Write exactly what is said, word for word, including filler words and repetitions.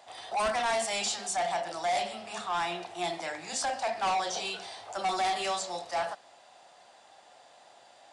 Organizations that have been lagging behind in their use of technology, the millennials will definitely